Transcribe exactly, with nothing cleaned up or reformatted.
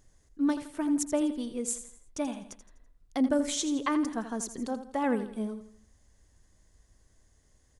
My friend's baby is dead, and both she and her husband are very ill.